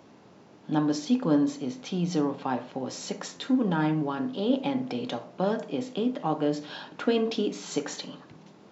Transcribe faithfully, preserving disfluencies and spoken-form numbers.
Number sequence is T zero five four six two nine one A and date of birth is eighth August twenty sixteen.